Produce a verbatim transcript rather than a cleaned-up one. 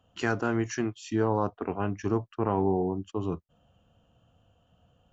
Эки адам үчүн сүйө ала турган жүрөк тууралуу оорун созот.